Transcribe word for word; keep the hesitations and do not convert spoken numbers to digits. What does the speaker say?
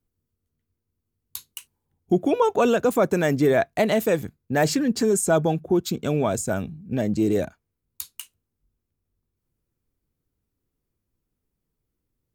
Hukumar ƙwallon ƙafa ta Najeriya N F F na shirin canza sabon kocin 'yan wasan Najeriya.